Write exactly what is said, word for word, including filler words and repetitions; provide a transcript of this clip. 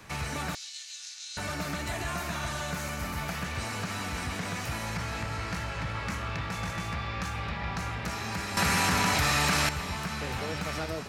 pasado